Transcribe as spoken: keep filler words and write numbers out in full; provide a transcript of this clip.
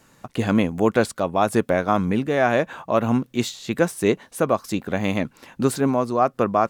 कि हमें वोटर्स का वाज़ेह पैगाम मिल गया है और हम इस शिकस्त से सबक सीख रहे हैं। दूसरे मौज़ूआत पर बात